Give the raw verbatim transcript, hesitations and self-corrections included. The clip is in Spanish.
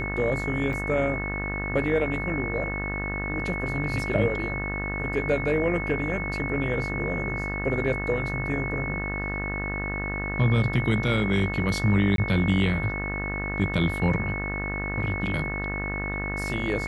toda su vida está, va a llegar al mismo lugar, muchas personas ni siquiera lo harían. Porque da, da igual lo que harían, siempre llegar a ese lugar, entonces perdería todo el sentido para mí. O darte cuenta de que vas a morir en tal día, de tal forma, horripilante. Sí, eso